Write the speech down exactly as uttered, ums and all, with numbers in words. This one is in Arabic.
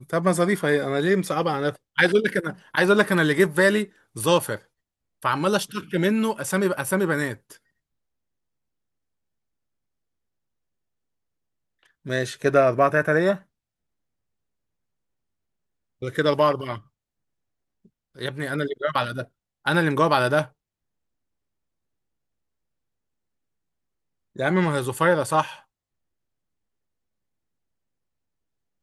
طب ما ظريفه هي، انا ليه مصعبه على نفسي؟ عايز اقول لك انا عايز اقول لك انا اللي جه في بالي ظافر، فعمال اشتق منه اسامي اسامي بنات. ماشي كده أربعة تلاتة ليا، ولا كده أربعة أربعة؟ يا ابني انا اللي مجاوب على ده، انا اللي مجاوب على ده. يا عم ما هي زفيرة صح.